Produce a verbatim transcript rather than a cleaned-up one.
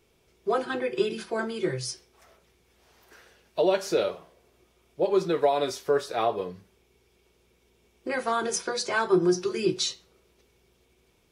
one hundred eighty-four meters. Alexa, what was Nirvana's first album? Nirvana's first album was Bleach.